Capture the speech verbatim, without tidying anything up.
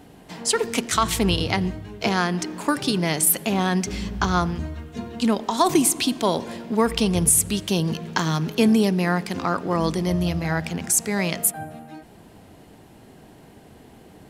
sort of cacophony and, and quirkiness and, um, you know, all these people working and speaking um, in the American art world and in the American experience.